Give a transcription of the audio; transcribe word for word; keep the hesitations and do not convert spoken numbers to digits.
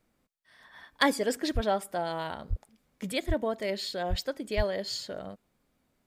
Ася, расскажи, пожалуйста, где ты работаешь, что ты делаешь?